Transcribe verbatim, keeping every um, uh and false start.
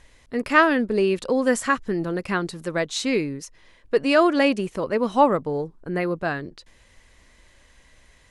And Karen believed all this happened on account of the red shoes, but the old lady thought they were horrible and they were burnt.